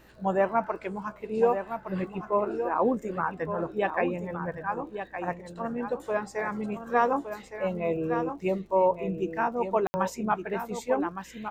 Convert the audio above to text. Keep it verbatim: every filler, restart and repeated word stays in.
moderna porque hemos adquirido moderna por los equipos, la última equipos, tecnología que hay en el mercado, para que estos tratamientos puedan ser administrados en el tiempo indicado, con la máxima precisión